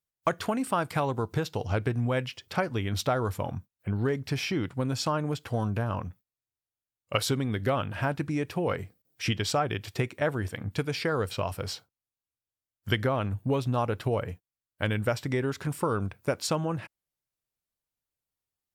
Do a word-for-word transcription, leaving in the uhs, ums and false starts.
A twenty-five caliber pistol had been wedged tightly in styrofoam and rigged to shoot when the sign was torn down. Assuming the gun had to be a toy, she decided to take everything to the sheriff's office. The gun was not a toy, and investigators confirmed that someone